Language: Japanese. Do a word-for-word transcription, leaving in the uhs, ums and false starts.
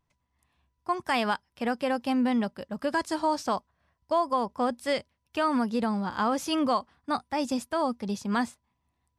今回はケロケロ見聞録ろくがつ放送、ゴーゴー交通、今日も議論は青信号のダイジェストをお送りします。